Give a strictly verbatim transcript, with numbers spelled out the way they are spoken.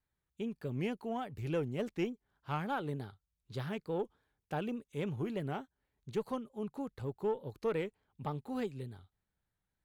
ᱤᱧ ᱠᱟᱹᱢᱤᱭᱟᱹ ᱠᱚᱣᱟᱜ ᱰᱷᱤᱞᱟᱹᱣ ᱧᱮᱞᱛᱮᱧ ᱦᱟᱦᱟᱲᱟᱜ ᱞᱮᱱᱟ ᱡᱟᱦᱟᱸᱭ ᱠᱚ ᱛᱟᱹᱞᱤᱢ ᱮᱢ ᱦᱩᱭ ᱞᱮᱱᱟ ᱡᱚᱠᱷᱚᱱ ᱩᱱᱠᱩ ᱴᱷᱟᱹᱣᱠᱟᱹ ᱚᱠᱛᱚ ᱨᱮ ᱵᱟᱝᱠᱚ ᱦᱮᱡ ᱞᱮᱱᱟ ᱾